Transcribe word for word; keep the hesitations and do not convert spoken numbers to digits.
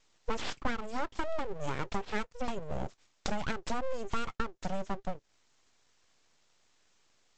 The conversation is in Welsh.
Wrth gwario canlyniad y rhagflaenydd drwy adran nifer adref o bwnc.